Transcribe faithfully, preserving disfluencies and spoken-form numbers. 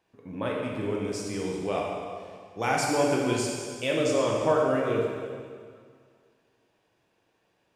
might be doing this deal as well. Last month it was Amazon partnering with